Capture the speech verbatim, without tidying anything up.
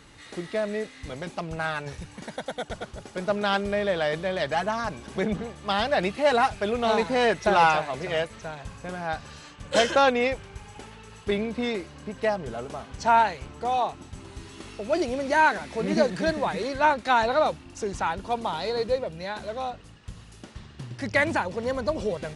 คุณแก้มนี่เหมือนเป็นตำนานเป็นตำนานในหลายๆในหลายด้านเป็นมาตั้งแต่นิเทศละเป็นรุ่นน้องนิเทศจุฬาของพี่เอสใช่ใช่ไหมฮะคาแรคเตอร์นี้ปิ๊งที่พี่แก้มอยู่แล้วหรือเปล่าใช่ก็ผมว่าอย่างนี้มันยากอ่ะคนที่จะเคลื่อนไหวร่างกายแล้วก็แบบสื่อสารความหมายอะไรได้แบบนี้แล้วก็คือแก๊งสามคนนี้มันต้องโหด